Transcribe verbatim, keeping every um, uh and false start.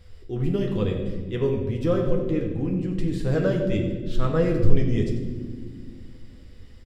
অভিনয় করেন এবং বিজয় ভট্টের গুঞ্জ উঠি শেহনাইতে সানাইয়ের ধ্বনি দিয়েছেন।